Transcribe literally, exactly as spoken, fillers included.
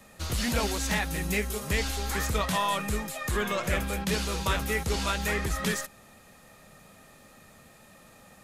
You know what's happening, nigga. Nigga, it's the all new Rilla and Manila. My nigga, my name is Mister